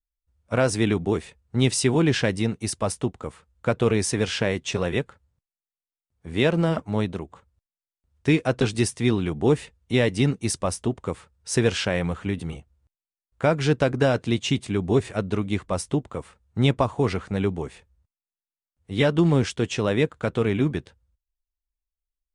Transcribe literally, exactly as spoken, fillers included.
Разве любовь не всего лишь один из поступков, которые совершает человек? Верно, мой друг. Ты отождествил любовь и один из поступков, совершаемых людьми. Как же тогда отличить любовь от других поступков, не похожих на любовь? Я думаю, что человек, который любит,